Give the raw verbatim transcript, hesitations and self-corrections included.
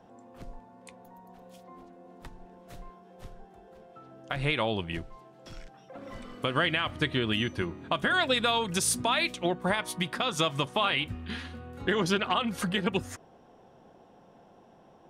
I hate all of you. But right now, particularly you two. Apparently, though, despite or perhaps because of the fight, it was an unforgettable